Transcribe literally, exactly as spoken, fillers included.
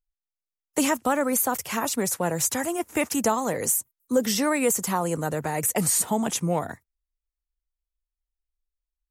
They have buttery soft cashmere sweaters starting at fifty dollars, luxurious Italian leather bags, and so much more.